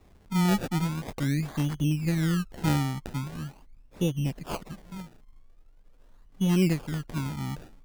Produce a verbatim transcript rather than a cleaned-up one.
Miss Winston has been very kind to me. Significant. Wonderfully kind.